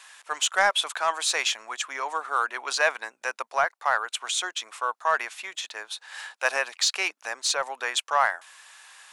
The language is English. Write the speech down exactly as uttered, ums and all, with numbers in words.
From scraps of conversation which we overheard, it was evident that the black pirates were searching for a party of fugitives that had escaped them several days prior.